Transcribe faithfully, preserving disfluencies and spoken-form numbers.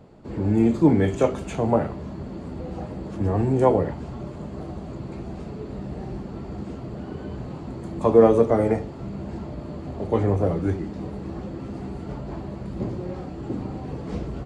肉めちゃくちゃうまいな。なんじゃこれ。神楽坂へね、お越しの際はぜひ